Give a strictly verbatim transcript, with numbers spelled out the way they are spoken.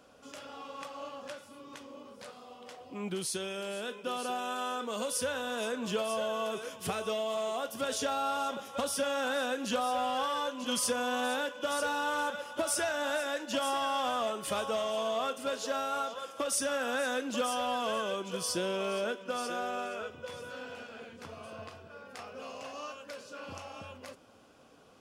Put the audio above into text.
دوست دارم حسین جان، فدات بشم حسین جان. دوست دارم حسین جان، فدات بشم حسین جان. دوست دارم